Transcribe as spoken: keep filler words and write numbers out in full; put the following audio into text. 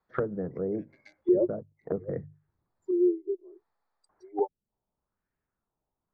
president, right? Yep. That, okay.